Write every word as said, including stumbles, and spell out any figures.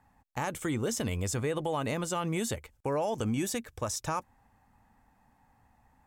Ad-free listening is available on Amazon Music for all the music plus top